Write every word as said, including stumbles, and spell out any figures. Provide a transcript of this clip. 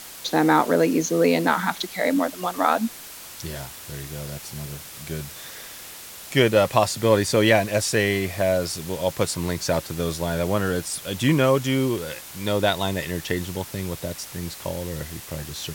them out really easily and not have to carry more than one rod. Yeah, there you go. That's another good good uh, possibility. So yeah, and S A has, well, I'll put some links out to those lines. I wonder, it's, uh, do you know, do you know that line, that interchangeable thing, what that thing's called, or you probably just